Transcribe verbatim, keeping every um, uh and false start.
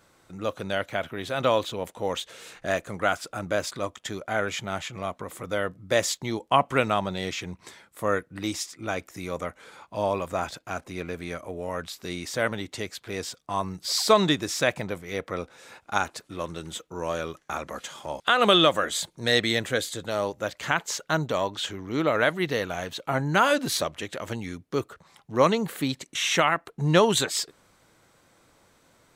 look in their categories, and also of course uh, congrats and best luck to Irish National Opera for their Best New Opera nomination for Least Like the Other. All of that at the Olivia Awards. The ceremony takes place on Sunday the second of April at London's Royal Albert Hall. Animal lovers may be interested to know that cats and dogs who rule our everyday lives are now the subject of a new book, Running Feet Sharp Noses.